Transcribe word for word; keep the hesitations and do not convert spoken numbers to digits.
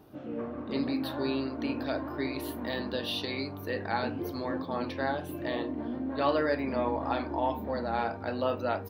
in between the cut crease and the shades. It adds more contrast, and y'all already know I'm all for that. I love that